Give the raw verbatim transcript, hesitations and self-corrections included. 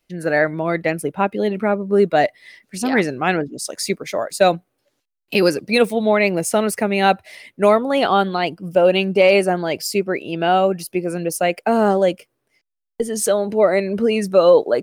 that are more densely populated probably, but for some yeah. reason mine was just like super short. So it was a beautiful morning. The sun was coming up. Normally on like voting days, I'm like super emo just because I'm just like, oh, like this is so important. Please vote. Like